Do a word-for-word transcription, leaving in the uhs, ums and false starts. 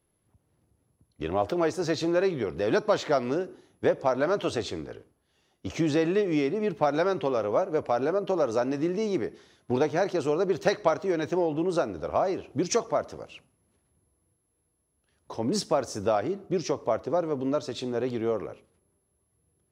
yirmi altı Mayıs'ta seçimlere gidiyor. Devlet başkanlığı ve parlamento seçimleri. iki yüz elli üyeli bir parlamentoları var ve parlamentolar zannedildiği gibi buradaki herkes orada bir tek parti yönetimi olduğunu zanneder. Hayır, birçok parti var. Komünist Partisi dahil birçok parti var ve bunlar seçimlere giriyorlar.